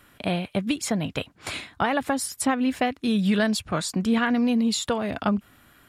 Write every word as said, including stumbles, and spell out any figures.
af aviserne i dag. Og allerførst tager vi lige fat i Jyllandsposten. De har nemlig en historie om